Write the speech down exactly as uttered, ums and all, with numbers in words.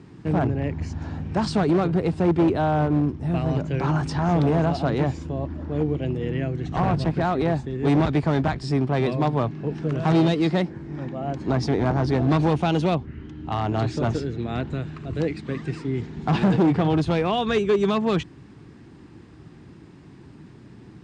And then the next. That's right. You might if they beat um Ballatown. Ballatown, so yeah, that's right. Yeah. Thought, well, we're in the area. I'll just. Oh, check it out. Yeah. We might be coming back to see them play against oh, Motherwell. Hopefully. How are you, mate? You okay? Not bad. Nice to meet you, man. How's it going? Motherwell fan as well. Ah, oh, nice, I nice. It was mad. I, I didn't expect to see. You come all this way. Oh, mate, you got your Motherwell.